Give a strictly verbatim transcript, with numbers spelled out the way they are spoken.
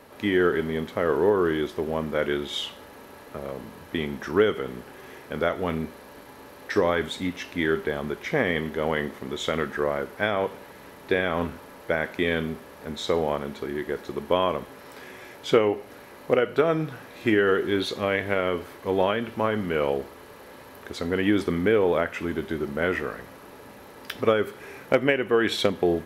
gear in the entire orrery is the one that is um, being driven, and that one drives each gear down the chain, going from the center drive out, down, back in, and so on until you get to the bottom. So what I've done here is I have aligned my mill, because I'm going to use the mill actually to do the measuring. But I've, I've made a very simple